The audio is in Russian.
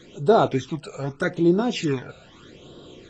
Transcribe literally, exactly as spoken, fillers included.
Да, то есть тут так или иначе